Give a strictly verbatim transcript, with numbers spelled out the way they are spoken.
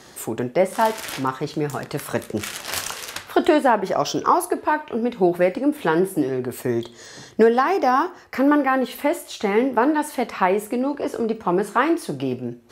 Food. Und deshalb mache ich mir heute Fritten. Fritteuse habe ich auch schon ausgepackt und mit hochwertigem Pflanzenöl gefüllt. Nur leider kann man gar nicht feststellen, wann das Fett heiß genug ist, um die Pommes reinzugeben.